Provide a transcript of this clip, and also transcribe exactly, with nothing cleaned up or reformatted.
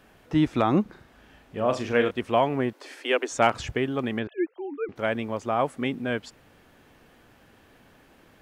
Relativ lang? Ja, es ist relativ lang mit vier bis sechs Spielern. Im Training, was läuft, mitnehmen.